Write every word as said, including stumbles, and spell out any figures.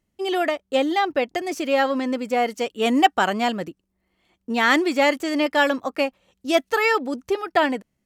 ങ്ങിലൂടെ എല്ലാം പെട്ടെന്ന് ശരിയാവുമെന്ന് വിചാരിച്ച് എന്നെ പറഞ്ഞാൽ മതി. ഞാൻ വിചാരിച്ചതിനേക്കാളും ഒക്കെ എത്രയോ ബുദ്ധിമുട്ടാണിത്.